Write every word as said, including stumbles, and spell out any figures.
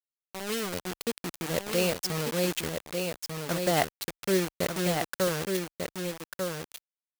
Maria and Kitty to that dance on a wager, that dance on a bet to prove that we have courage, prove that we have the courage.